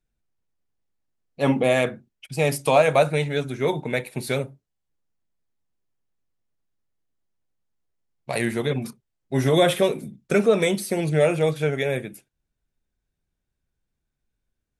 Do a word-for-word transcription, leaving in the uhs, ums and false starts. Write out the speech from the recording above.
É, é, tipo assim, a história é basicamente mesmo do jogo, como é que funciona? Aí o jogo é. mu- O jogo eu acho que é um- tranquilamente sim, um dos melhores jogos que eu já joguei na minha vida.